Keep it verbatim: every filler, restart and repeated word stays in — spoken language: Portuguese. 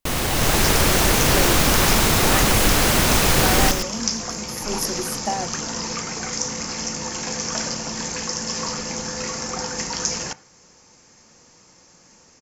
Foi solicitado.